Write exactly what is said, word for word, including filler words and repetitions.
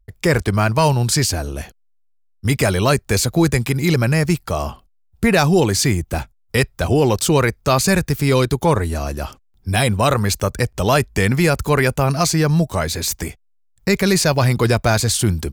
kertymään vaunun sisälle. Mikäli laitteessa kuitenkin ilmenee vikaa, pidä huoli siitä, että huollot suorittaa sertifioitu korjaaja. Näin varmistat, että laitteen viat korjataan asianmukaisesti, eikä lisävahinkoja pääse syntymään.